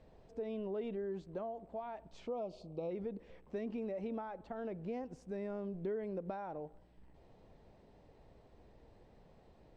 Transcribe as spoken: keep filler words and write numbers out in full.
leaders don't quite trust David, thinking that he might turn against them during the battle.